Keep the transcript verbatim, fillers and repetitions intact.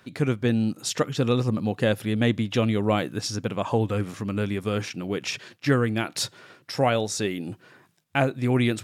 it could have been structured a little bit more carefully. And maybe, John, you're right, this is a bit of a holdover from an earlier version, in which during that trial scene, Uh, the audience